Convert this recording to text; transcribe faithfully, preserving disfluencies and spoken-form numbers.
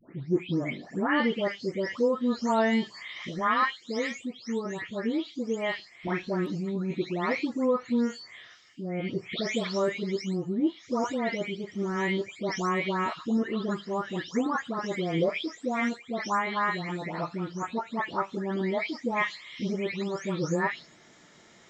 Ja, dieser, dieser Totenkollen Rad-Selfie-Tour nach Paris, die wir Anfang Juli begleiten durften. Ich spreche heute mit Maurice Stotter, der dieses Mal mit dabei war, und mit unserem Vorstand Thomas Stotter, der letztes Jahr mit dabei war. Wir haben da auch schon ein paar Podcasts aufgenommen letztes Jahr, in dem wir Thomas schon gehört